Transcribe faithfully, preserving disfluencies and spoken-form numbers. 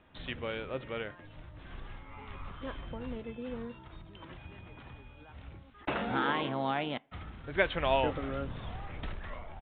See by it. That's better. Not coordinated either. Hi, how are you? This guy's trying to all.